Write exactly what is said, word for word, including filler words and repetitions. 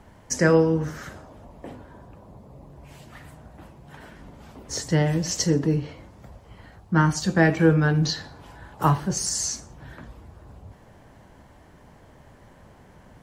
Stove. Stairs to the master bedroom and office.